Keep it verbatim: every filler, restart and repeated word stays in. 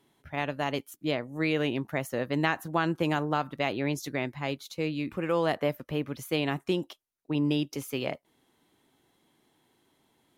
Proud of that. It's, yeah, really impressive. And that's one thing I loved about your Instagram page too. You put it all out there for people to see, and I think we need to see it.